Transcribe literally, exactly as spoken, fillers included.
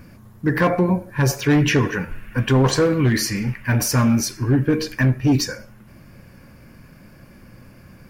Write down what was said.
The couple has three children, a daughter, Lucy, and sons Rupert and Peter.